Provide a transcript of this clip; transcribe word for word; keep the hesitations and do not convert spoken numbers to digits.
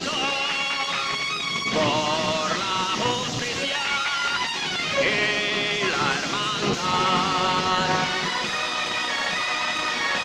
Por la justicia y la hermandad.